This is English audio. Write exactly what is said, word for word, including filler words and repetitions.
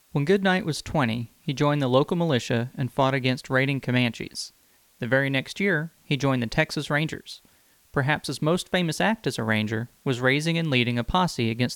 When Goodnight was twenty, he joined the local militia and fought against raiding Comanches. The very next year, he joined the Texas Rangers. Perhaps his most famous act as a Ranger was raising and leading a posse against